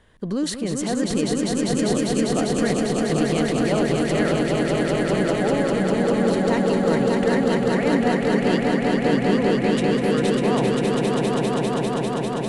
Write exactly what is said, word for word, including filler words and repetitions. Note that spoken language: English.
The Blueskins hesitated until it hit the spring and began to yell in terror. When the whole attacking party turned and ran back to the gate,